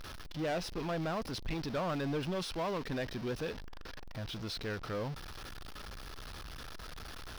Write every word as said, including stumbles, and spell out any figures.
"Yes, but my mouth is painted on, and there's no swallow connected with it," answered the Scarecrow.